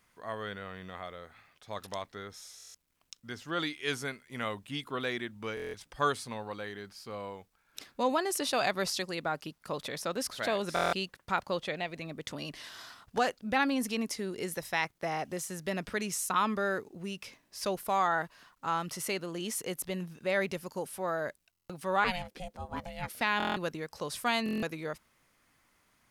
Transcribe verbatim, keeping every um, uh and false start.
I really don't even know how to talk about this. This really isn't, you know, geek related, but it's personal related. So, well, when is the show ever strictly about geek culture? So this Facts. show is about geek pop culture and everything in between. What Benjamin is getting to is the fact that this has been a pretty somber week so far, um, to say the least. It's been very difficult for a variety of people, whether you're family, whether you're close friends, whether you're